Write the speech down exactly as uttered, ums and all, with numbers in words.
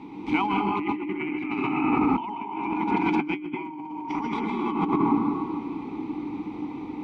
Tell them keep your pants on. All right, then, next I have to make the ball. Tracy.